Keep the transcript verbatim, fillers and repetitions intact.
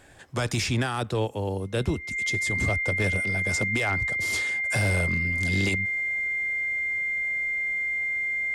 vaticinato oh, da tutti, eccezione fatta per la Casa Bianca. Um, le